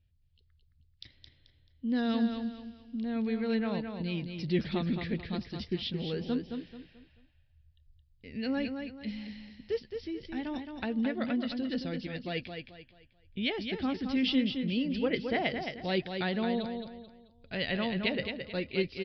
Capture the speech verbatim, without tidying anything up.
No, no, no we really don't, don't need, need to do common good constitutionalism. Like, like this, this is, I don't, I've never understood this argument. Like, yes, the Constitution means what it says. Like, I don't, I, I don't get it. Like, it's